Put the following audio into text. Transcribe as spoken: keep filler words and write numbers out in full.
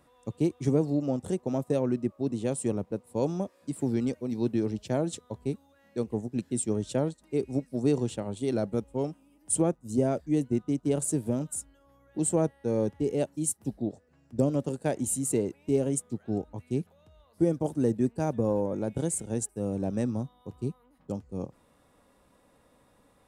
Ok, je vais vous montrer comment faire le dépôt déjà sur la plateforme. Il faut venir au niveau de Recharge. Ok, donc vous cliquez sur Recharge et vous pouvez recharger la plateforme soit via U S D T T R C vingt ou soit euh, T R X tout court. Dans notre cas ici, c'est T R X tout court. Ok, peu importe les deux cas, bah, l'adresse reste euh, la même. Hein, ok, donc euh,